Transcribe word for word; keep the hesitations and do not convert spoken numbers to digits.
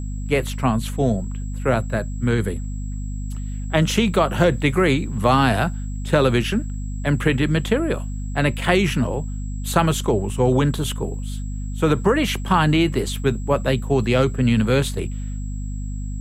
gets transformed throughout that movie. And she got her degree via television and printed material and occasional summer schools or winter schools. So the British pioneered this with what they called the Open University.